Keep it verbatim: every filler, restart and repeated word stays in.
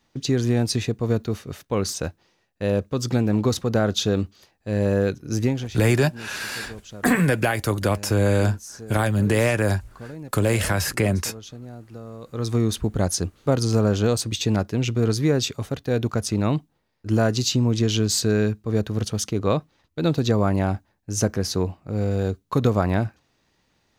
najszybciej rozwijających się powiatów w Polsce. Pod względem gospodarczym zwiększa się... Leden. Het blijkt ook dat uh, ruim een derde collega's kent. Dla rozwoju współpracy. Bardzo zależy osobiście na tym, żeby rozwijać ofertę edukacyjną dla dzieci i młodzieży z powiatu wrocławskiego. Będą to działania z zakresu y, kodowania.